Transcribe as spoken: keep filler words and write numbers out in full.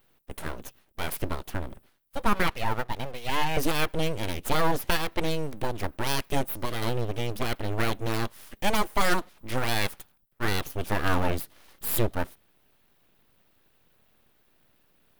the college basketball tournament. Football might be over, but N B A is happening, N H L is happening, a bunch of brackets, but I know the game's happening right now. N F L draft props, which are always super